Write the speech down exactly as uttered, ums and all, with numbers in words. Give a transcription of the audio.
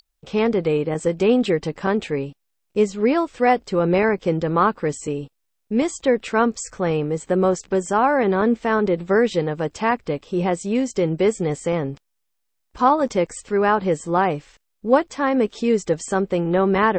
candidate as a danger to country, is real threat to American democracy. Mister Trump's claim is the most bizarre and unfounded version of a tactic he has used in business and politics throughout his life. What time accused of something no matter